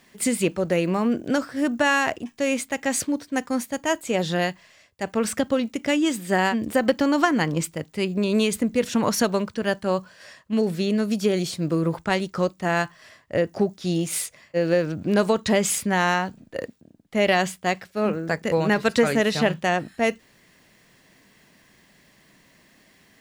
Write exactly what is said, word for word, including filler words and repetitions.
decyzję podejmą. No chyba to jest taka smutna konstatacja, że ta polska polityka jest za, zabetonowana niestety. Nie, nie jestem pierwszą osobą, która to mówi. No widzieliśmy, był ruch Palikota, Kukiz, Nowoczesna, teraz tak, tak Nowoczesna Ryszarda Petru.